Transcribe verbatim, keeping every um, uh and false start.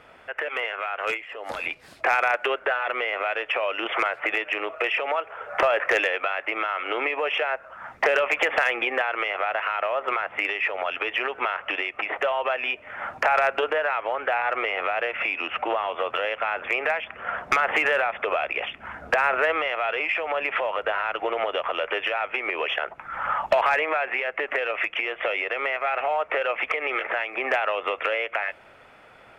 محورهای شمالی تردد در محور چالوس مسیر جنوب به شمال تا اطلاع بعدی ممنوع می باشد. ترافیک سنگین در محور هراز مسیر شمال به جنوب محدوده پیست آبلی، تردد روان در محور فیروزکوه و آزادراه قزوین رشت مسیر رفت و برگشت. در ضمن محورهای شمالی فاقد هر گونه مداخلات جوی می باشند. آخرین وضعیت ترافیکی سایر محورها ترافیک نیمه سنگین در آزادراه قزوین